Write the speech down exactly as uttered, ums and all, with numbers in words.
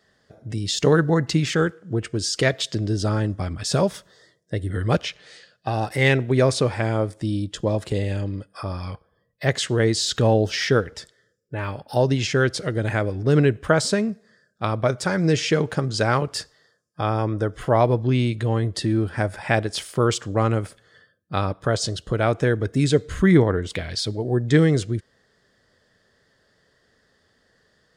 The storyboard t-shirt, which was sketched and designed by myself. Thank you very much. Uh, and we also have the twelve K M uh, X-Ray Skull shirt. Now, all these shirts are going to have a limited pressing. Uh, by the time this show comes out, um, they're probably going to have had its first run of uh, pressings put out there. But these are pre-orders, guys. So what we're doing is we